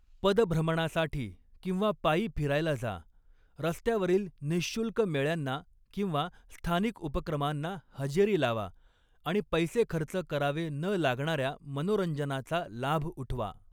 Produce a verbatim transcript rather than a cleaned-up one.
पदभ्रमणासाठी किंवा पायी फिरायला जा, रस्त्यावरील निःशुल्क मेळ्यांना किंवा स्थानिक उपक्रमांना हजेरी लावा आणि पैसे खर्च करावे न लागणाऱ्या मनोरंजनाचा लाभ उठवा.